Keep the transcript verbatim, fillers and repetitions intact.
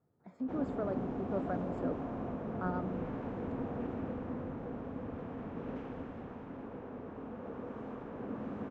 I think it was for like eco-friendly soap. Um,